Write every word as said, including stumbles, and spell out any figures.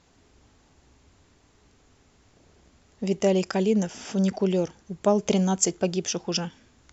виталий калинов фуникулер упал тринадцать погибших уже